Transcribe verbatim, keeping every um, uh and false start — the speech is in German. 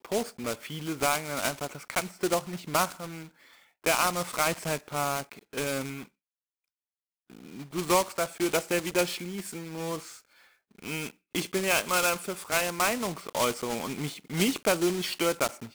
posten, weil viele sagen dann einfach, das kannst du doch nicht machen, der arme Freizeitpark, ähm, du sorgst dafür, dass der wieder schließen muss. Ich bin ja immer dann für freie Meinungsäußerung und mich, mich persönlich stört das nicht.